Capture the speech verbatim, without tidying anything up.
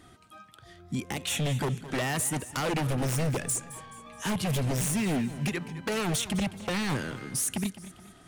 You actually got blasted out of the wazoo, guys. Out of the wazoo. Get a bounce, give me a bounce, give me